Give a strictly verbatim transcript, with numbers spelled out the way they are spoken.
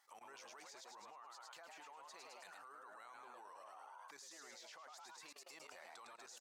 Owner's racist remarks captured on tape and heard around the world. The series charts the tape's impact on a